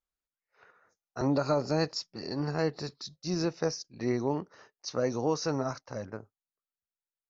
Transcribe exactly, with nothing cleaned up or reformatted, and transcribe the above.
Andererseits beinhaltet diese Festlegung zwei große Nachteile.